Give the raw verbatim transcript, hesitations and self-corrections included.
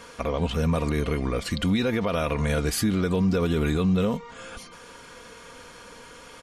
ahora vamos a llamarle irregular, si tuviera que pararme a decirle dónde va a llover y dónde no,